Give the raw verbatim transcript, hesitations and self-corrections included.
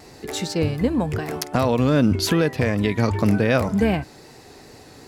주제는 뭔가요? 아, 오늘은 술래 태양 얘기할 건데요. 네.